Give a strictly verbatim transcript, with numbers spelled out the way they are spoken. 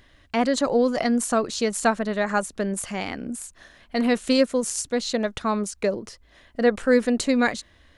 added to all the insults she had suffered at her husband's hands, and her fearful suspicion of Tom's guilt. It had proven too much.